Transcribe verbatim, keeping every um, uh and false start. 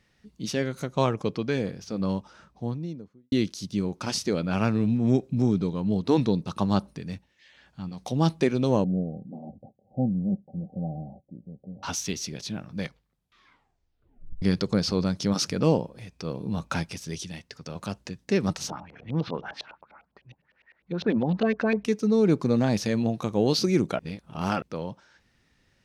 医者が関わることでその本人の不利益を課してはならぬムムードがもうどんどん高まってね、あの困ってるのはもう、まあ、本人の困らないという状況が発生しがちなので、いうところに相談来ますけど、えっと、うまく解決できないってことが分かってって、また産業にも相談しなくなるってね。要するに問題解決能力のない専門家が多すぎるからね。あると